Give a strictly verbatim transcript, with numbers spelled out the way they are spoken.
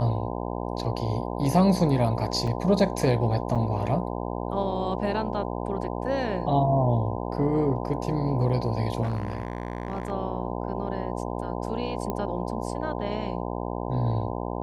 저기 이상순이랑 같이 프로젝트 앨범 했던 거 알아? 어, 베란다 프로젝트? 어, 그, 그 팀 노래도 되게 좋았는데. 맞아. 그 노래 진짜, 둘이 진짜 엄청 친하대. 음.